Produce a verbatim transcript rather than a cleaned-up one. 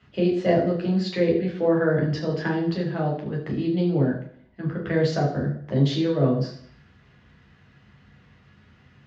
Kate sat looking straight before her until time to help with the evening work and prepare supper. Then she arose.